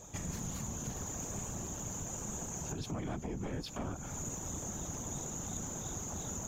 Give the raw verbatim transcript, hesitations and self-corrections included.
So this might not be a bad spot.